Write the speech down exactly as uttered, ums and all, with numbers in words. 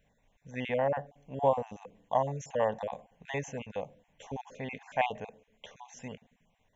There was answered, listened to, he had to sing.